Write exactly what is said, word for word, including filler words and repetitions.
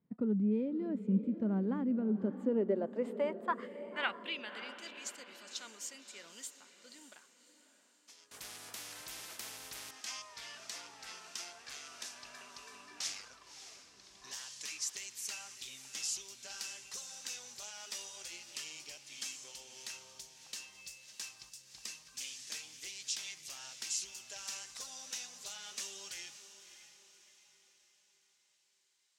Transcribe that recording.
Quello di Elio e si intitola La rivalutazione della tristezza. Però prima dell'intervista vi facciamo sentire un estratto di un brano. La tristezza viene vissuta come un valore negativo, mentre invece va vissuta come un valore.